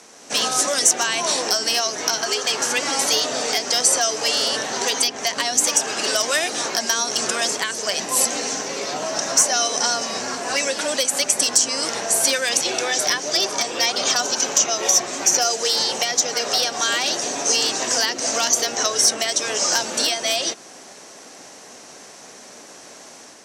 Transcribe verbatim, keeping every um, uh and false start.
Influenced by allelic frequency, and also we predict that I L six will be lower among endurance athletes. So um, we recruited sixty-two serious endurance athletes and ninety healthy controls. So we measure their B M I, we collect blood samples to measure um, D N A.